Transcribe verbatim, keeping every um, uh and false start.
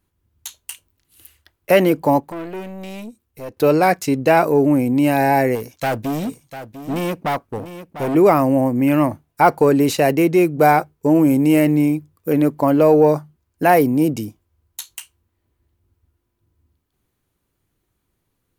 Ẹnìkọ̀ọ̀kan ló ní ẹ̀tọ́ láti dá ohun ìní ara rẹ̀ tàbí ní papọ̀ pẹ̀lú àwọn mìíràn. A kò lè ṣàdédé gba ohun ìní ẹnì kan lọ́wọ́ láì nídìí.